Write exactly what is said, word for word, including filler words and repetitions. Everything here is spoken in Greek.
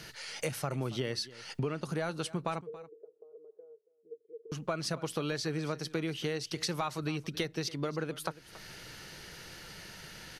εφαρμογές. Μπορεί να το χρειάζονται, ας πούμε, πάρα πολύ. Που πάνε σε αποστολές σε δύσβατες περιοχές και ξεβάφονται οι ετικέτες και μπορεί να μπερδέψουν τα.